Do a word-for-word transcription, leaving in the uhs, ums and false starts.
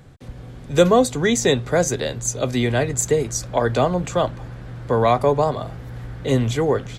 The most recent presidents of the United States are Donald Trump, Barack Obama, and George